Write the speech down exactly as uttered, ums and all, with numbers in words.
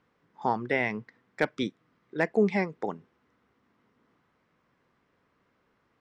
หอมแดง กะปิ และกุ้งแห้งป่น